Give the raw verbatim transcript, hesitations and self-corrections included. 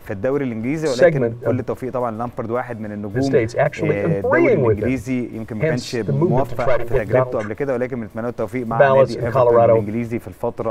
في الدوري الانجليزي، ولكن كل التوفيق طبعا لامبارد واحد من النجوم الدوري الانجليزي، يمكن ما كانش موفق في تجربته قبل كده، ولكن بنتمنى له التوفيق مع النادي ايفرتون الانجليزي في الفتره